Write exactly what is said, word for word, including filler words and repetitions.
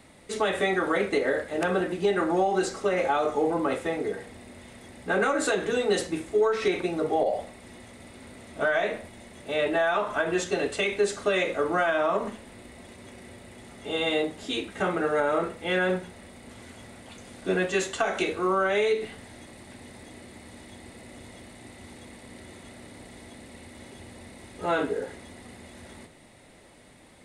Place my finger right there, and I'm going to begin to roll this clay out over my finger. Now notice I'm doing this before shaping the bowl. Alright, and now I'm just going to take this clay around and keep coming around, and I'm going to just tuck it right under.